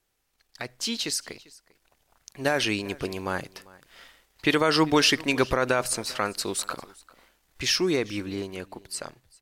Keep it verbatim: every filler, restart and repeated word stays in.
Отеческой даже и не понимает. Перевожу больше книгопродавцам с французского. Пишу и объявления купцам.